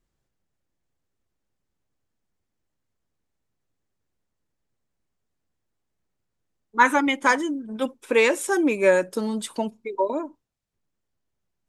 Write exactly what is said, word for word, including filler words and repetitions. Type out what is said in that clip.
Mas a metade do preço, amiga, tu não desconfiou?